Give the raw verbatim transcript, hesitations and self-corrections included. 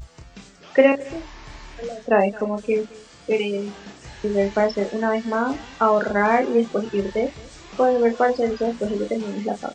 Creo que la otra vez, como que querés ver para hacer una vez más, ahorrar y después irte, poder ver para hacer eso después de que termines la paga.